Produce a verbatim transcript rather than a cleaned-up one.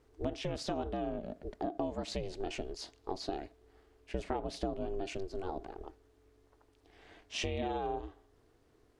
When she was still into uh, overseas missions, I'll say. She was probably still doing missions in Alabama. She, uh,